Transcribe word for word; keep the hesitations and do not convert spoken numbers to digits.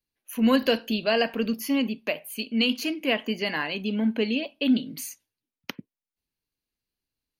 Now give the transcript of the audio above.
Fu molto attiva la produzione di pezzi nei centri artigianali di Montpellier e Nîmes.